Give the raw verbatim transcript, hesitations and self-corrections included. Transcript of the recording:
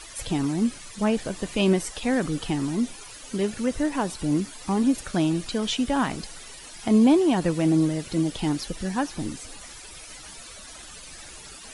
Cameron, wife of the famous Caribou Cameron, lived with her husband on his claim till she died, and many other women lived in the camps with their husbands.